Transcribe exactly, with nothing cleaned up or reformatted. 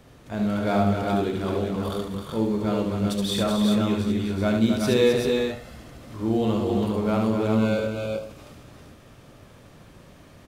En dan gaan we natuurlijk naar Ommen. We gaan op een speciale manier vliegen. We gaan niet uh, gewoon naar Ommen, we gaan op een... Uh,